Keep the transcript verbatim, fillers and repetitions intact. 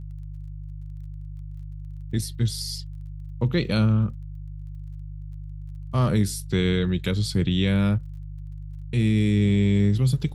Es, es, ok, ah, ah, este, mi caso sería, eh, es bastante